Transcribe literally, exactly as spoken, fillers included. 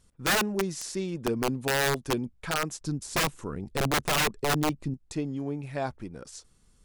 then we see them involved in constant suffering and without any continuing happiness.